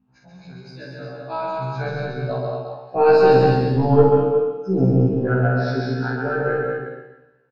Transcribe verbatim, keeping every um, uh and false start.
冲绳县的八重山群岛发现许多著名的原来是台湾人。